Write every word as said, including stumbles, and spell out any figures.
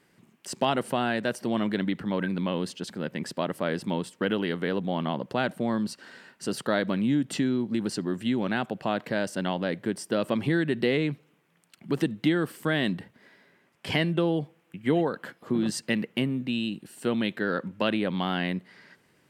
Spotify, that's the one I'm going to be promoting the most, just because I think Spotify is most readily available on all the platforms. Subscribe on YouTube, leave us a review on Apple Podcasts, and all that good stuff. I'm here today with a dear friend, Kendall York, who's an indie filmmaker buddy of mine.